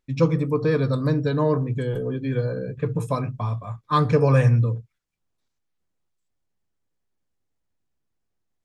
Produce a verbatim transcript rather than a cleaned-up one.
di giochi di potere talmente enormi che, voglio dire, che può fare il Papa, anche volendo.